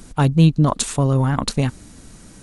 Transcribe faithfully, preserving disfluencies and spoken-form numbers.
I need not follow out the